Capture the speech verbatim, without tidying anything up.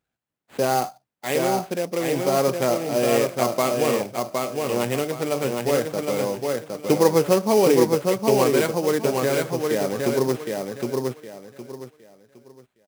O sea, a mí me gustaría preguntar, o sea, eh, aparte, bueno, aparte, bueno, imagino que esa es la respuesta, pero tu profesor favorito, tu profesor favorito, tu materia favorita, tu materia favorita, tu profesor, tu profesor, tu profesor, tu profesor.